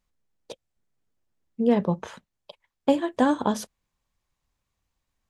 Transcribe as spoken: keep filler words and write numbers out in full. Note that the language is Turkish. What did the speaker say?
Sünger Bob. Eğer daha az